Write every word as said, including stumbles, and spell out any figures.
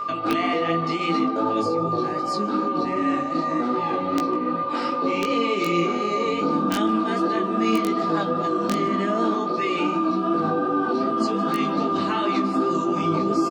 I'm glad I did it, cause you got to learn. Yeah, I must admit it, I'm a little bit to think of how you feel when you